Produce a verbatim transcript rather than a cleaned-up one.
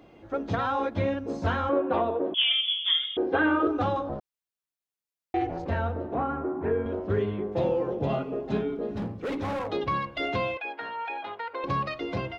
From Chowagin sound off, sound off. It's count one, two, three, four, one, two, three, four.